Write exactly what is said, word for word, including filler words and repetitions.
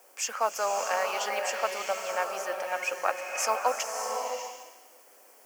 Przychodzą, jeżeli przychodzą do mnie na wizytę, na przykład są oczy...